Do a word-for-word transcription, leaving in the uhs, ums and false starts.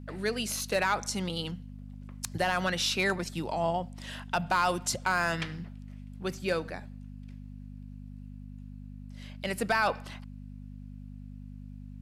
really stood out to me that I want to share with you all about um, with yoga. And it's about